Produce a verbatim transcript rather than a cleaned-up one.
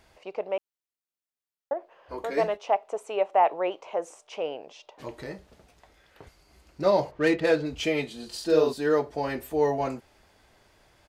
If you could make okay. We're going to check to see if that rate has changed. Okay. No, rate hasn't changed. It's still zero point four one.